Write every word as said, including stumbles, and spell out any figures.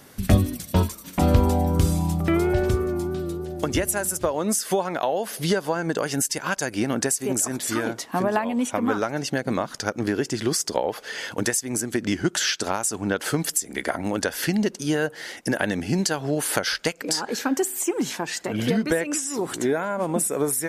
Und jetzt heißt es bei uns, Vorhang auf, wir wollen mit euch ins Theater gehen und deswegen sind wir... Haben wir lange nicht gemacht. Haben wir lange nicht mehr gemacht, hatten wir richtig Lust drauf und deswegen sind wir in die Höchststraße hundertfünfzehn gegangen und da findet ihr in einem Hinterhof versteckt... Ja, ich fand das ziemlich versteckt, Lübecks, ein bisschen gesucht. Ja, man muss, aber es ist sehr